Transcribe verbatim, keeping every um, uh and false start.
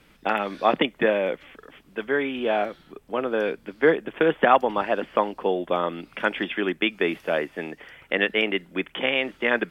Um, I think the the very uh, one of the the very the first album I had a song called um, "Country's Really Big These Days," and and it ended with cans down to